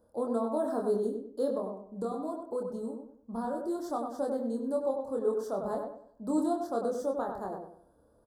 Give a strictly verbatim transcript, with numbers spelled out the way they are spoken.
ও নগর হাভেলি এবং দমন ও দিউ ভারতীয় সংসদের নিম্নকক্ষ লোকসভায় দুজন সদস্য পাঠায়।